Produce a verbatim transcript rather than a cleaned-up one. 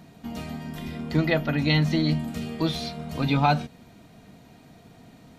क्योंकि प्रेगनेंसी उस वजूहात